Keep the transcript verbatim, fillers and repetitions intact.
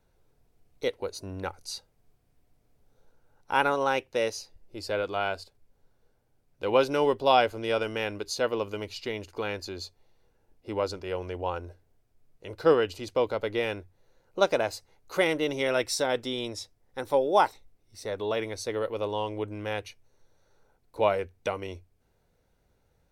It was nuts. "I don't like this," he said at last. There was no reply from the other men, but several of them exchanged glances. He wasn't the only one. Encouraged, he spoke up again. "Look at us, crammed in here like sardines. And for what?" he said, lighting a cigarette with a long wooden match. "Quiet, dummy."